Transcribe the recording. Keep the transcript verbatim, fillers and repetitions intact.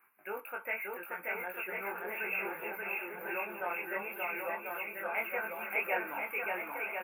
D'autres textes internationaux ou régionaux dans les années suivantes interdisent également.